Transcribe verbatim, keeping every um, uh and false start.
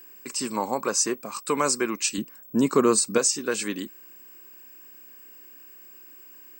Effectivement remplacé par Thomaz Bellucci, Nikoloz Basilashvili,